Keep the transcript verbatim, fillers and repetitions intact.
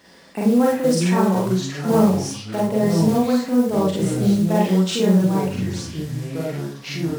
Anyone who has traveled knows that there is no one who indulges in better cheer than life.